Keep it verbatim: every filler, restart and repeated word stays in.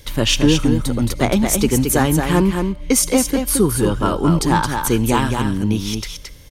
verstörend und beängstigend sein kann, ist er für Zuhörer unter achtzehn Jahren nicht